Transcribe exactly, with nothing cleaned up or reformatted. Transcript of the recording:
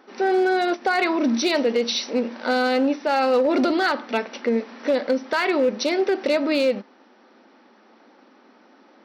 în stare urgentă, deci uh, ni s-a ordonat practic că în stare urgentă trebuie